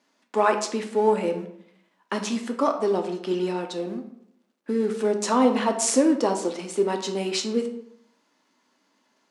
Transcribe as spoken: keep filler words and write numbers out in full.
bright before him, and he forgot the lovely Guilliadun, who for a time had so dazzled his imagination with